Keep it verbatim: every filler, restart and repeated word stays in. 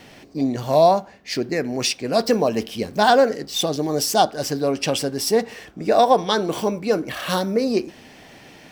اینها شده مشکلات مالکیت. و الان سازمان ثبت از هزار و چهارصد و سه میگه آقا من میخوام بیام همه